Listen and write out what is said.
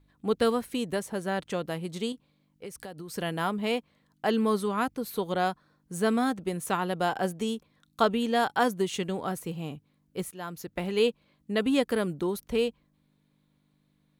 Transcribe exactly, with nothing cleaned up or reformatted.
मुतवफ़्फ़ी दस हज़ार चौदह हिजरी। इसका दूसरा नाम है अल-मौज़ूआत अस-सुग़रा। ज़माद बिन सअलबा अज़दी क़बीला अज़द शनुआ से हैं। इस्लाम से पहले नबी अकरम दोस्त थे।